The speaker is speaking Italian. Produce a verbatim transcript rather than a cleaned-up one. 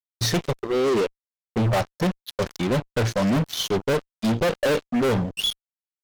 secondo categoria: combatte, sportive, performance, super, iper e bonus.